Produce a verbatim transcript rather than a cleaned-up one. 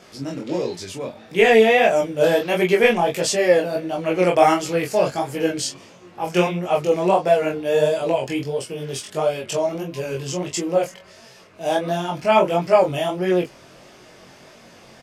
And then the Worlds as well. Yeah, yeah, yeah. And, uh, never give in, like I say. And I'm going to go to Barnsley, full of confidence. I've done I've done a lot better than uh, a lot of people that's been in this uh, tournament. Uh, there's only two left. And uh, I'm proud, I'm proud, mate. I'm really